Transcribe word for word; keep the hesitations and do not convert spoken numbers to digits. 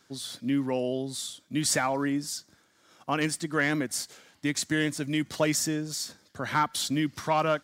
new roles, new salaries. On Instagram, it's the experience of new places, perhaps new products,